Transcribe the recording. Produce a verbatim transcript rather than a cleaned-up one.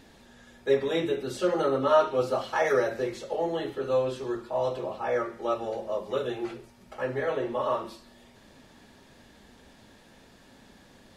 They believed that the Sermon on the Mount was the higher ethics only for those who were called to a higher level of living, primarily moms.